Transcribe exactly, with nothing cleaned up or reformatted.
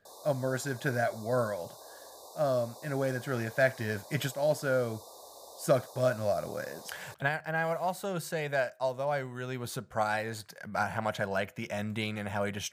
immersive to that world um, in a way that's really effective. It just also sucked butt in a lot of ways. And I, and I would also say that although I really was surprised about how much I liked the ending and how he just